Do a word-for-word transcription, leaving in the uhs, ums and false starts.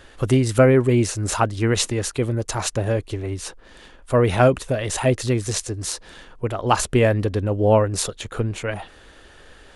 For these very reasons had Eurystheus given the task to Hercules, for he hoped that his hated existence would at last be ended in a war in such a country.